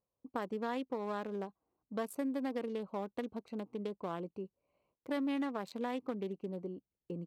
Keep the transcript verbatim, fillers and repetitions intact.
പതിവായി പോവാറുള്ള ബസന്ത് നഗറിലെ ഹോട്ടൽ ഭക്ഷണത്തിന്റെ ക്വാളിറ്റി ക്രമേണ വഷളായിക്കൊണ്ടിരിക്കുന്നതിൽ എനിക്ക്